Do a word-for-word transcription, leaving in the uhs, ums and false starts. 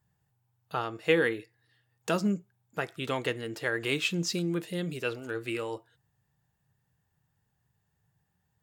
um, Harry, doesn't, like, you don't get an interrogation scene with him. He doesn't reveal